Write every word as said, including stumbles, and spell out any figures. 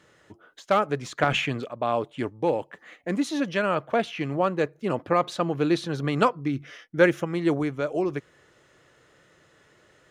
start the discussions about your book. And this is a general question, one that, you know, perhaps some of the listeners may not be very familiar with uh, all of the